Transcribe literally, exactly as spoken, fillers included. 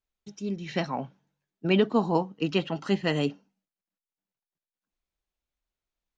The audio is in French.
styles différents, mais le coro était son préféré.